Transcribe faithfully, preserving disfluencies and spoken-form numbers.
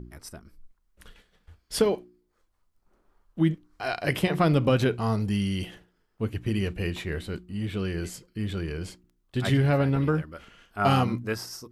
against them. So we, I can't find the budget on the Wikipedia page here. So it usually is, usually is. Did I you have a number? Either, but, um, um, this